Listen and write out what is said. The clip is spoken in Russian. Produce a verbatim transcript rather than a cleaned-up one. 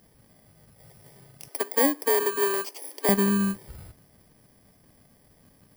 Какое твое любимое стихотворение?